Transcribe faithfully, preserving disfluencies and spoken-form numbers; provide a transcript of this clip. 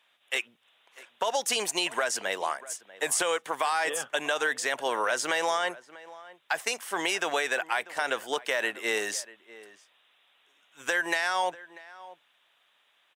it, bubble teams need resume lines. And so it provides yeah. another example of a resume line. I think for me, the way that I kind of look at it is they're now